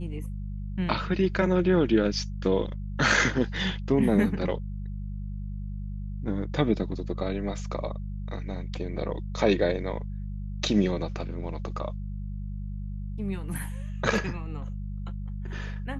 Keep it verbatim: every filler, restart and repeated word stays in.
いいです。うアん。フリカの料理はちょっとどんななんだろう。うん食べたこととかありますか？あなんて言うんだろう。海外の奇妙な食べ物とか。奇妙な食べ物。なん